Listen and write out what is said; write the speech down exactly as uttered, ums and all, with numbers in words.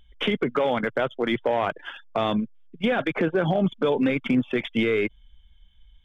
keep it going if that's what he thought. Um, yeah, because the home's built in eighteen sixty-eight.